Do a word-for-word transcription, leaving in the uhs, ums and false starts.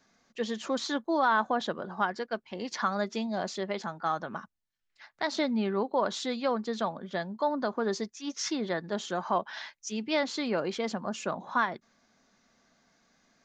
就是出事故啊或什么的话，这个赔偿的金额是非常高的嘛。但是你如果是用这种人工的或者是机器人的时候，即便是有一些什么损坏，